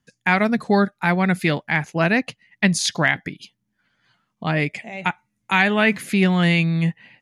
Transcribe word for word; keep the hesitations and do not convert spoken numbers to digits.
out on the court, I want to feel athletic and scrappy. Like, okay. I, I like feeling